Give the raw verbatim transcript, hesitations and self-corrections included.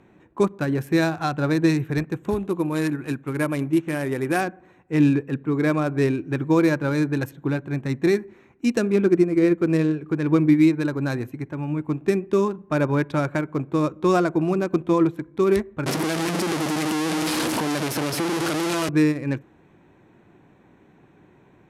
costa, ya sea a través de diferentes fondos, como es el, el programa indígena de vialidad, el, el programa del, del GORE a través de la circular treinta y tres, y también lo que tiene que ver con el, con el buen vivir de la CONADI. Así que estamos muy contentos para poder trabajar con to, toda la comuna, con todos los sectores, particularmente lo que tiene que ver con la conservación de los caminos de, en el